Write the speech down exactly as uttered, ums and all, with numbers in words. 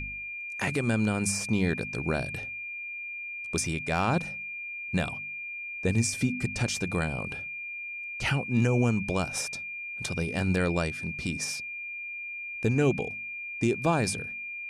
Agamemnon sneered at the red. Was he a god? No. Then his feet could touch the ground. Count no one blessed until they end their life in peace. The noble, the advisor,